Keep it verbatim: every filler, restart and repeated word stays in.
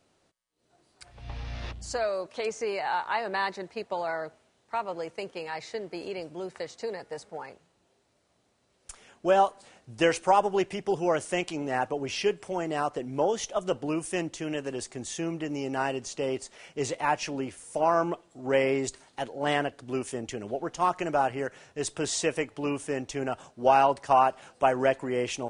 So, Casey, uh, I imagine people are probably thinking I shouldn't be eating bluefish tuna at this point. Well, there's probably people who are thinking that, but we should point out that most of the bluefin tuna that is consumed in the United States is actually farm-raised Atlantic bluefin tuna. What we're talking about here is Pacific bluefin tuna, wild-caught by recreational